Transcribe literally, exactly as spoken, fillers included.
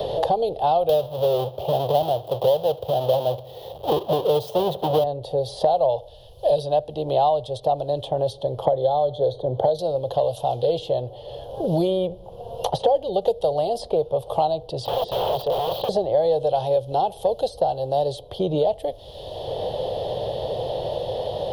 Coming out of the pandemic, the global pandemic, as things began to settle, as an epidemiologist, I'm an internist and cardiologist and president of the McCullough Foundation, we started to look at the landscape of chronic disease. This is an area that I have not focused on, and that is pediatric